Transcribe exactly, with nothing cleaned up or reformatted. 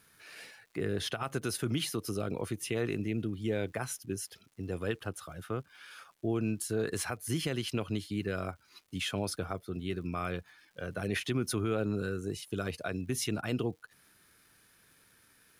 startet es für mich sozusagen offiziell, indem du hier Gast bist in der Weltplatzreife. Und äh, es hat sicherlich noch nicht jeder die Chance gehabt und jedem Mal äh, deine Stimme zu hören, äh, sich vielleicht ein bisschen Eindruck